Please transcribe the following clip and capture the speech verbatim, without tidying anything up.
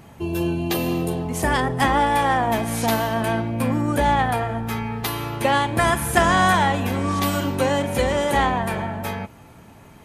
Di saat asa pura karena sayur